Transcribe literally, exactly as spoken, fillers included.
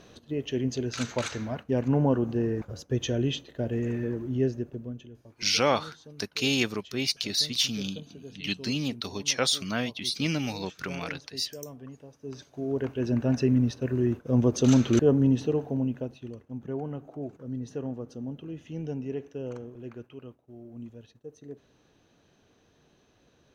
Cerințele sunt foarte mari, iar numărul de specialiști care ies de pe бенчile факультетів. Жах. Таке європейській освіченій людині того часу навіть у сні не могло примаритись. Am venit astăzi cu reprezentanții Ministerului Învățământului, Ministerul Comunicațiilor, împreună cu Ministerul Învățământului, fiind în directă legătură cu universitățile.